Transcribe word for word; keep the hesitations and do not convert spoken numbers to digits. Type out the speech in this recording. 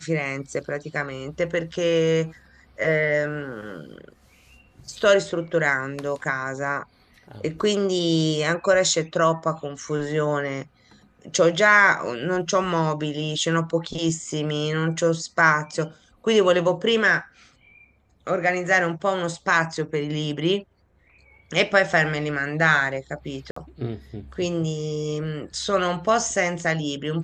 Firenze praticamente perché ehm, sto ristrutturando casa Ah, e quindi ancora c'è troppa confusione. C'ho già, non c'ho mobili, ce n'ho pochissimi, non c'ho spazio. Quindi volevo prima organizzare un po' uno spazio per i libri e poi farmeli mandare, capito? mm, mm, mm. Quindi mm, sono un po' senza libri, un